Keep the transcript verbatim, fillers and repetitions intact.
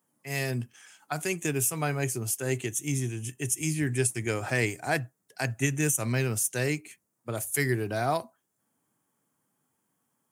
And I think that if somebody makes a mistake, it's easy to it's easier just to go, "Hey, I I did this. I made a mistake, but I figured it out."